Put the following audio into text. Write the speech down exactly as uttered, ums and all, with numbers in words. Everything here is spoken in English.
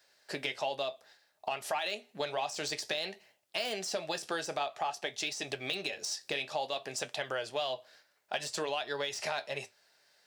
could get called up on Friday when rosters expand, and some whispers about prospect Jason Dominguez getting called up in September as well. I just threw a lot your way, Scott. Any